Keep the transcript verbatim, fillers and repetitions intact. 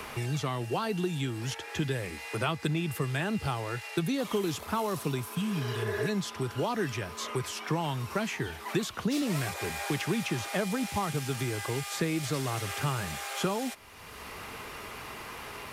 Machines are widely used today. Without the need for manpower, the vehicle is powerfully fumed and rinsed with water jets with strong pressure. This cleaning method, which reaches every part of the vehicle, saves a lot of time. So,